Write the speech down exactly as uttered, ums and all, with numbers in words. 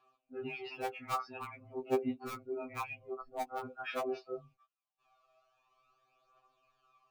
Le défilé de la Tuvac s'est réuni au Capitole de la Virginie occidentale à Charleston.